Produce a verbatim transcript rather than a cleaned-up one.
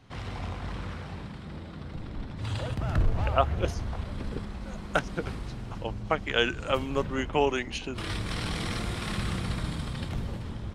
Oh fuck it, I, I'm not recording shit.